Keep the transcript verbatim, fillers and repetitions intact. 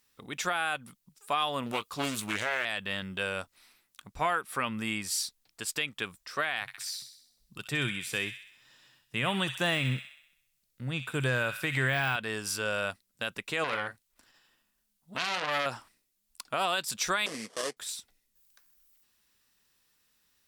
We tried following what clues we had, and uh, apart from these distinctive tracks, the two, you see, the only thing we could uh, figure out is uh, that the killer, well, uh, oh, it's a train, folks.